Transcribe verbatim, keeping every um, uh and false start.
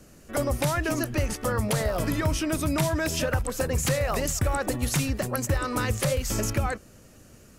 Gonna find him. He's a big sperm whale. The ocean is enormous. Shut up, we're setting sail. This scar that you see that runs down my face has scarred